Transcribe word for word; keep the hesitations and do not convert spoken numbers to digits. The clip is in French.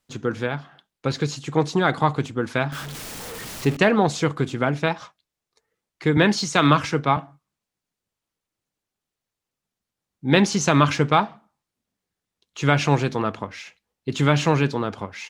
tu peux le faire. Parce que si tu continues à croire que tu peux le faire, tu es tellement sûr que tu vas le faire que même si ça ne marche pas, même si ça ne marche pas, tu vas changer ton approche. Et tu vas changer ton approche.